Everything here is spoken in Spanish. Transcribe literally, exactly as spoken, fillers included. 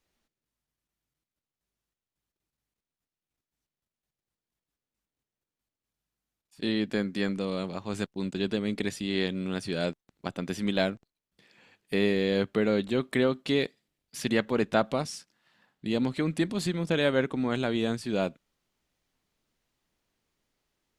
Sí, te entiendo bajo ese punto. Yo también crecí en una ciudad bastante similar, eh, pero yo creo que sería por etapas. Digamos que un tiempo sí me gustaría ver cómo es la vida en ciudad.